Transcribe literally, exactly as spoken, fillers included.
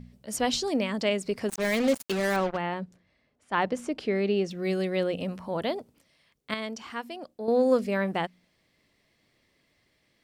especially nowadays because we're in this era where cybersecurity is really, really important, and having all of your investments